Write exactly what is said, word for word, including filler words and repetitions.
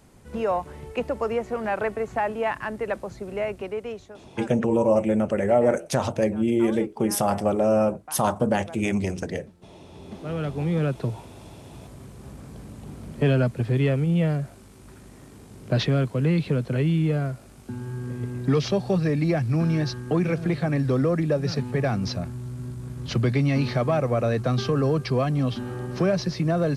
que esto podía ser una represalia ante la posibilidad de querer ellos. एक controller और लेना पड़ेगा अगर चाहता है कि लाइक कोई साथ वाला साथ में बैठ के गेम खेल सके. Bárbara conmigo era todo. Era la preferida mía. La llevaba al colegio, la traía. Los ojos de Elías Núñez hoy reflejan el dolor y la desesperanza. Su pequeña hija Bárbara, de tan solo ocho años, fue asesinada el